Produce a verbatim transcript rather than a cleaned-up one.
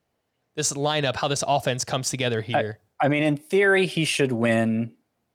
this lineup, how this offense comes together here. I, I mean, in theory, he should win